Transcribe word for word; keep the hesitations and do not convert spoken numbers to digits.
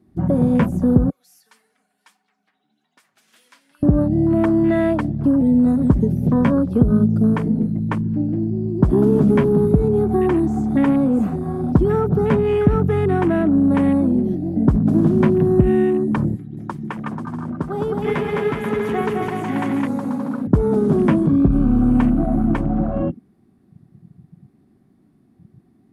Besos. One more night, you and I, before you're gone. Even when you're by my side, you've been, you've been on my mind. We've been losing track of time. Ooh.